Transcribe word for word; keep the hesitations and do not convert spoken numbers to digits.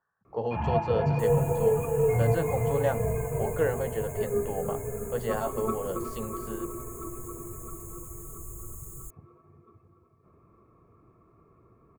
过后做着这些工作，可能这个工作量我个人会觉得偏多吧，而且它和我的薪资